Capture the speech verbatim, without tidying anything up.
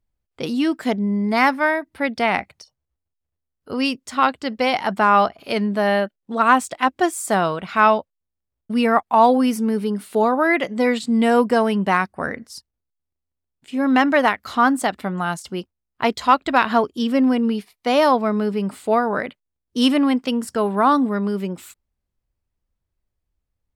that you could never predict. We talked a bit about in the last episode how we are always moving forward. There's no going backwards. If you remember that concept from last week, I talked about how even when we fail, we're moving forward. Even when things go wrong, we're moving forward.